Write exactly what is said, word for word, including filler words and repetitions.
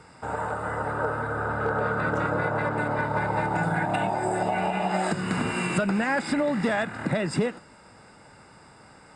The national debt has hit